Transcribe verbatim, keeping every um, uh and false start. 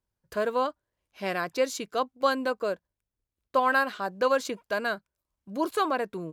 अथर्व, हेरांचेर शिंकप बंद कर. तोंडार हात दवर शिंकतना. बुरसो मरे तूं.